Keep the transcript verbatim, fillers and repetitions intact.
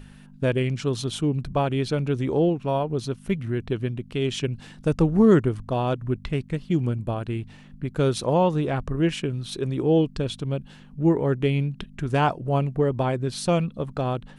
That angels assumed bodies under the old law was a figurative indication that the Word of God would take a human body, because all the apparitions in the Old Testament were ordained to that one whereby the Son of God